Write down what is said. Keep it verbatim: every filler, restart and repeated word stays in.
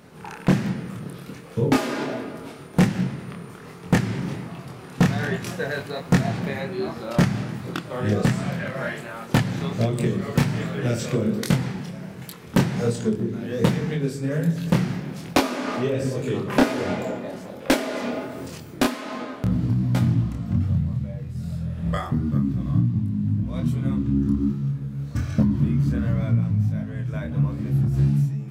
Cool. Larry, just a heads up, that band is uh, starting yes. right now. Okay, that's good. That's good. Yeah, give me the snare. Yes, okay. Bam, bam, come on. Watch me now. Big general alongside Red Light, the magnificent scene.